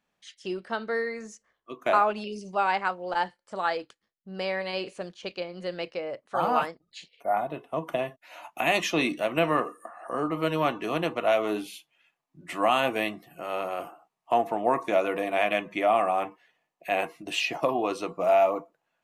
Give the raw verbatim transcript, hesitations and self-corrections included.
cucumbers. Okay. I'll use what I have left to, like, marinate some chickens and make it for Ah, lunch. got it. Okay. I actually I've never heard of anyone doing it, but I was driving uh, home from work the other day and I had N P R on, and the show was about